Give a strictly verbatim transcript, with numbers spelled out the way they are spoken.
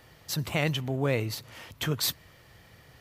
some tangible ways to explain